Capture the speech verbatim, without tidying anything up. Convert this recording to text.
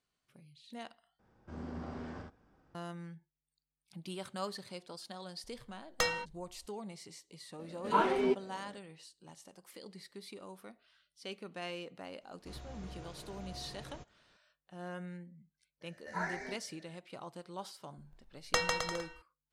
is. Ja. Um, een diagnose geeft al snel een stigma. Het woord stoornis is, is sowieso heel erg beladen. Er is de laatste tijd ook veel discussie over. Zeker bij, bij autisme moet je wel stoornis zeggen. Um, ik denk, een depressie, daar heb je altijd last van. Depressie is niet leuk